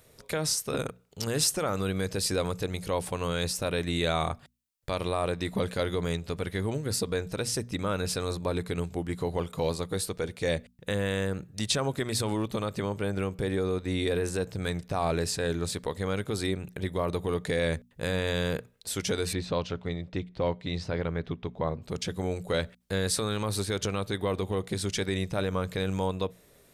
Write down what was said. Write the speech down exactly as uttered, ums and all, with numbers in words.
È strano rimettersi davanti al microfono e stare lì a parlare di qualche argomento, perché comunque so ben tre settimane, se non sbaglio, che non pubblico qualcosa. Questo perché eh, diciamo che mi sono voluto un attimo prendere un periodo di reset mentale, se lo si può chiamare così, riguardo quello che eh, succede sui social, quindi TikTok, Instagram e tutto quanto. Cioè comunque eh, sono rimasto sia aggiornato riguardo quello che succede in Italia ma anche nel mondo.